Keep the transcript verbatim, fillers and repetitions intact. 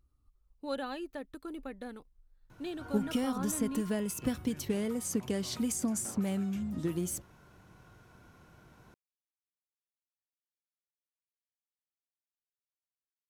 Au cœur de cette valse perpétuelle se cache l'essence même de l'esprit.